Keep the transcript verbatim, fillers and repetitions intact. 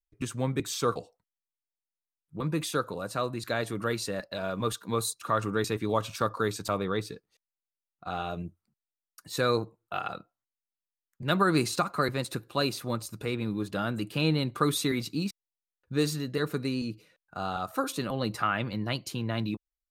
just one big circle. One big circle. That's how these guys would race it. Uh, most most cars would race it. If you watch a truck race, that's how they race it. Um, so uh, a number of these stock car events took place once the paving was done. The K and N Pro Series East visited there for the uh, first and only time in nineteen ninety-one.